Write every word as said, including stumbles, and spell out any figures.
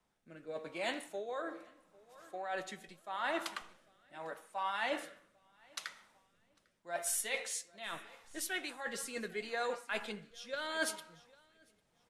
I'm going to go up again. Four. Four out of two fifty-five. Now we're at five. We're at six. Now, this might be hard to see in the video. I can just